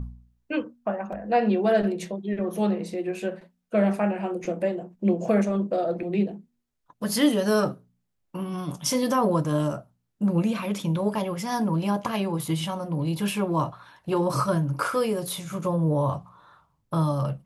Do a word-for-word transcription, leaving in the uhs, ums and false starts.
嗯，好呀好呀。那你为了你求职有做哪些就是个人发展上的准备呢？努或者说呃努力呢？我其实觉得，嗯，现阶段我的努力还是挺多。我感觉我现在的努力要大于我学习上的努力，就是我有很刻意的去注重我，呃，